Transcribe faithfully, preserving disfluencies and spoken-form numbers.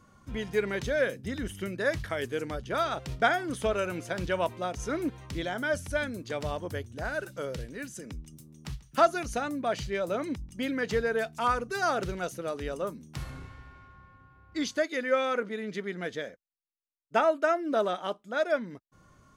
Bildirmece, dil üstünde kaydırmaca. Ben sorarım, sen cevaplarsın. Bilemezsen cevabı bekler, öğrenirsin. Hazırsan başlayalım. Bilmeceleri ardı ardına sıralayalım. İşte geliyor birinci bilmece. Daldan dala atlarım.